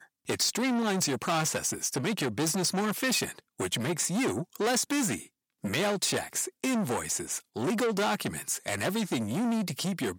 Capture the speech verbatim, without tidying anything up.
It streamlines your processes to make your business more efficient, which makes you less busy. Mail checks, invoices, legal documents, and everything you need to keep your